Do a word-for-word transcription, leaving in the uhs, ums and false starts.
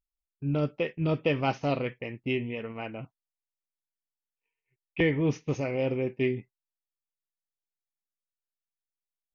No te, no te vas a arrepentir, mi hermano. Qué gusto saber de ti.